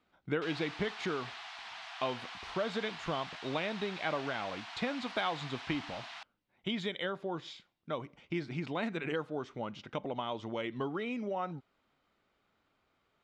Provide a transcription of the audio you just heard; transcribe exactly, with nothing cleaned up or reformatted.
There is a picture of President Trump landing at a rally, tens of thousands of people. He's in Air Force, no, he's, he's landed at Air Force One, just a couple of miles away. Marine One.